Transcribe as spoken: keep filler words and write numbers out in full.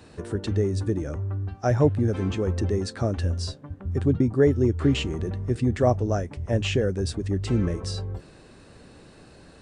For today's video. I hope you have enjoyed today's contents. It would be greatly appreciated if you drop a like and share this with your teammates.